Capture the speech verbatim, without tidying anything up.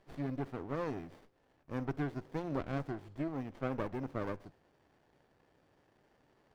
you in different ways. And but there's a thing what authors do when you're trying to identify, like the